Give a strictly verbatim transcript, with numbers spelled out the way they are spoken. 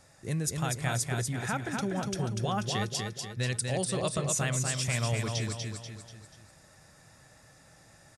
in this, in podcast, this podcast, but if you, if happen, you happen to want to, want to watch, watch it, it, then it's, then also, it's also up on Simon's, Simon's channel, channel, which is... Which is